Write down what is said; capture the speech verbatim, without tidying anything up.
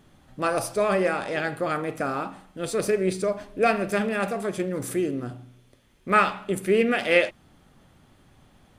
ma la storia era ancora a metà, non so se hai visto, l'hanno terminata facendo un film, ma il film è